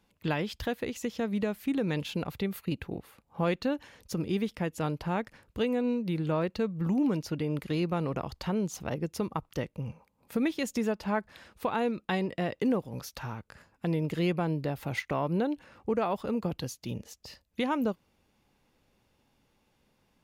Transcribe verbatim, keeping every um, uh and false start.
Gleich treffe ich sicher wieder viele Menschen auf dem Friedhof. Heute, zum Ewigkeitssonntag, bringen die Leute Blumen zu den Gräbern oder auch Tannenzweige zum Abdecken. Für mich ist dieser Tag vor allem ein Erinnerungstag an den Gräbern der Verstorbenen oder auch im Gottesdienst. Wir haben darüber